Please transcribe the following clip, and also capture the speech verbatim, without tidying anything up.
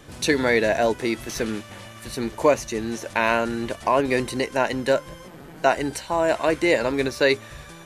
Tomb Raider L P for some for some questions, and I'm going to nick that in that entire idea, and I'm going to say,